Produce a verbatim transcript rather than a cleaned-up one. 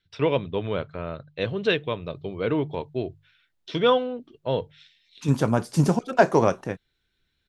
들어가면 너무 약간 애 혼자 있고 하면 나 너무 외로울 것 같고 두 명, 어, 진짜 맞아. 진짜 허전할 것 같아.